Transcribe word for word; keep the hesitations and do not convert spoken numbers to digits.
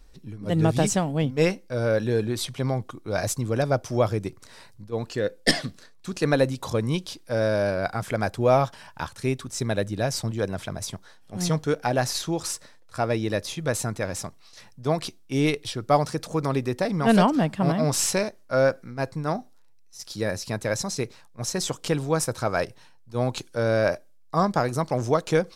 le mode l'alimentation, de vie, oui. Mais euh, le, le supplément à ce niveau-là va pouvoir aider. Donc, euh, toutes les maladies chroniques, euh, inflammatoires, arthrées, toutes ces maladies-là sont dues à de l'inflammation. Donc, oui. si on peut à la source travailler là-dessus, bah, c'est intéressant. Donc, et je ne veux pas rentrer trop dans les détails, mais en non, fait, non, mais quand on, même. on sait euh, maintenant, ce qui, est, ce qui est intéressant, c'est on sait sur quelle voie ça travaille. Donc, euh, un, par exemple, on voit que